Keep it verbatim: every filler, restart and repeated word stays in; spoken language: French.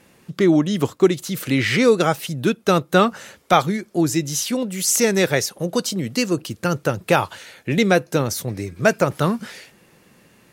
au livre collectif Les Géographies de Tintin, paru aux éditions du C N R S. On continue d'évoquer Tintin car les matins sont des matintins.